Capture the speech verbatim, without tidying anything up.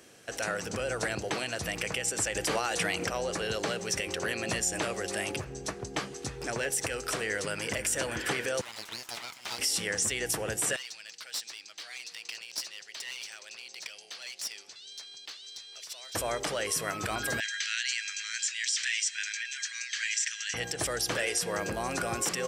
I heard the butter ramble when I think, I guess I say that's why I drink. Call it little love, we skink to reminisce and overthink. Now let's go clear, let me exhale and prevail next year. See, that's what I'd say when I'd crush and beat my brain, thinking each and every day how I need to go away to a far, far place where I'm gone from everybody and my mind's near space, but I'm in the wrong race. Call it a hit to first base where I'm long gone still.